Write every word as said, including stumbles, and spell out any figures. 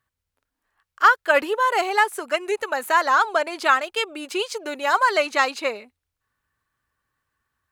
આ કઢીમાં રહેલા સુગંધિત મસાલા મને જાણે કે બીજી જ દુનિયામાં લઈ જાય છે.